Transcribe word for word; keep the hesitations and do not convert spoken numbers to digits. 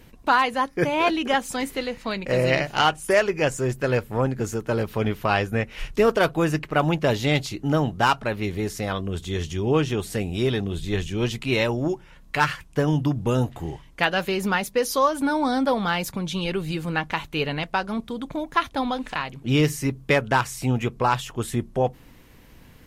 Faz até ligações telefônicas. É, até ligações telefônicas o seu telefone faz, né? Tem outra coisa que para muita gente não dá para viver sem ela nos dias de hoje, ou sem ele nos dias de hoje, que é o cartão do banco. Cada vez mais pessoas não andam mais com dinheiro vivo na carteira, né? Pagam tudo com o cartão bancário. E esse pedacinho de plástico se pop